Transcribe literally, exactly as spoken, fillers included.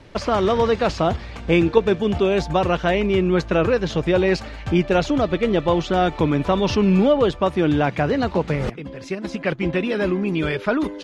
Hasta al lado de casa, en cope.es barra Jaén y en nuestras redes sociales. Y tras una pequeña pausa, comenzamos un nuevo espacio en la cadena COPE. En persianas y carpintería de aluminio Efalú.